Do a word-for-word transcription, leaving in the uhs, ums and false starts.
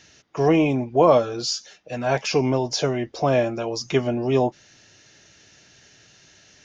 Green "was" an actual military plan that was given real